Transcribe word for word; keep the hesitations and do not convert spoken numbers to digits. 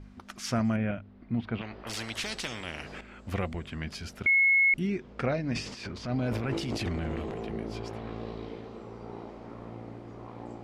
самое, ну, скажем, замечательное в работе медсестры и крайность, самая отвратительная в работе медсестры.